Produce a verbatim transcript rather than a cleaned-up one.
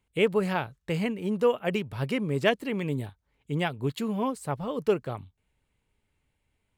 ᱮ ᱵᱚᱭᱦᱟ, ᱛᱮᱦᱮᱧ ᱤᱧ ᱫᱚ ᱟᱹᱰᱤ ᱵᱷᱟᱜᱮ ᱢᱮᱡᱟᱡ ᱨᱮ ᱢᱤᱱᱟᱹᱧᱟ ᱾ ᱤᱧᱟᱜ ᱜᱩᱪᱩ ᱦᱚᱸ ᱥᱟᱯᱷᱟ ᱩᱛᱟᱹᱨ ᱠᱟᱢ ᱾